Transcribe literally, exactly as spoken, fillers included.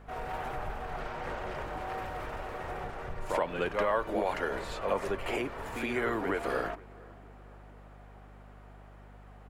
From the dark waters of the Cape Fear River